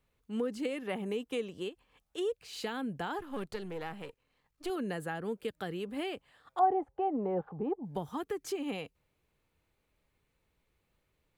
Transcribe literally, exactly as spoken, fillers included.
मुझे रहने के लिए एक शानदार होटल मिला है जो नज़ारों के करीब है और इसके निर्ख भी बहुत अच्छे हैं।